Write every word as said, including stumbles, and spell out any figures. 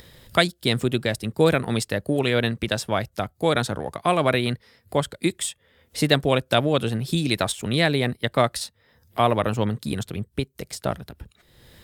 Kaikkien FutuCastin koiranomistajakuulijoiden pitäisi vaihtaa koiransa ruoka Alvariin, koska yksi, siten puolittaa vuotuisen hiilitassun jäljen ja kaksi, Alvar on Suomen kiinnostavin Pet Tech startup.